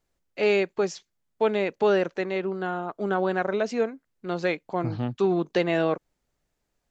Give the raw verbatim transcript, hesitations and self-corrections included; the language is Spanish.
eh, pues pone- poder tener una, una buena relación, no sé, con Ujú. tu tenedor